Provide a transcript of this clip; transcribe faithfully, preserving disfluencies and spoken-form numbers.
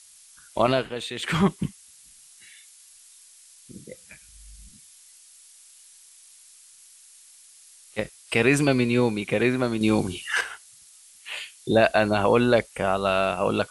وانا اغششكم. ك- كاريزما من يومي، كاريزما من يومي. لا انا هقول لك على هقول لك